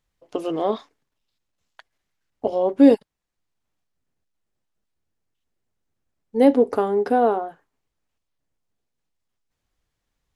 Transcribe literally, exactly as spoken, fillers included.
Buzunu. Abi ne bu kanka?